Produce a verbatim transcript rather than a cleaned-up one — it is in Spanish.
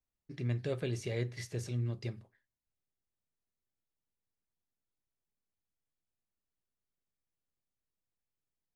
Sentimiento de felicidad y tristeza al mismo tiempo.